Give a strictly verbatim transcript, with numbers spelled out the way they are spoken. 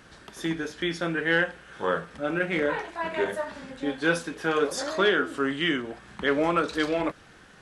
See this piece under here? Where? Under here. Okay. You adjust it till it's clear for you. It won't. It won't.